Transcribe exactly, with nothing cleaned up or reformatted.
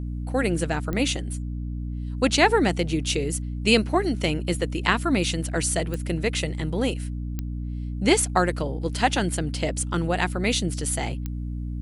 recordings of affirmations. Whichever method you choose, the important thing is that the affirmations are said with conviction and belief. This article will touch on some tips on what affirmations to say